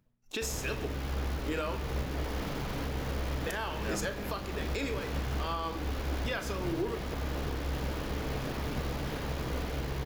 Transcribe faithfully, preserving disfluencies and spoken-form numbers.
Just simple, you know? Now yeah. It's every fucking day. Anyway, um, yeah, so we're